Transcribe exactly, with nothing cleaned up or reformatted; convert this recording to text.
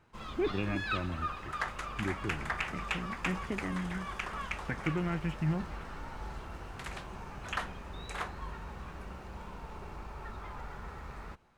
Brilliant kámo, hezky. Děkuji. Děkuji. Tak to byl náš dnešní host.